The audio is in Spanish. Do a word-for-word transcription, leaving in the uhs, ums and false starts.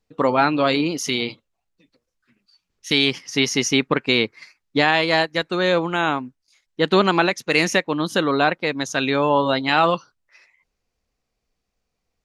probando ahí, sí, sí, sí, sí, sí, porque ya, ya, ya tuve una, ya tuve una mala experiencia con un celular que me salió dañado.